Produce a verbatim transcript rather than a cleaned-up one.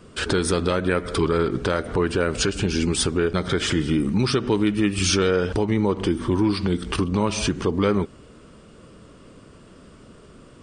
te zadania, które, tak jak powiedziałem wcześniej, żeśmy sobie nakreślili. Muszę powiedzieć, że pomimo tych różnych trudności, problemów,